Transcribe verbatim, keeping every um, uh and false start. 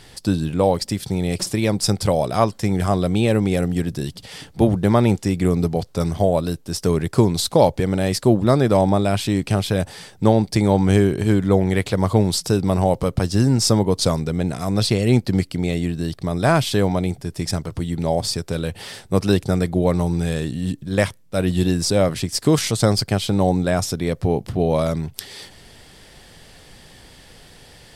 styr. Lagstiftningen är extremt central. Allting handlar mer och mer om juridik. Borde man inte i grund och botten ha lite större kunskap? Jag menar, i skolan idag, man lär sig ju kanske någonting om hur, hur lång reklamationstid man har på ett par jeans som har gått sönder, men annars är det inte mycket mer juridik man lär sig om man inte till exempel på gymnasiet eller något liknande går någon eh, lättare juridisk översiktskurs och sen så kanske någon läser det på, på um,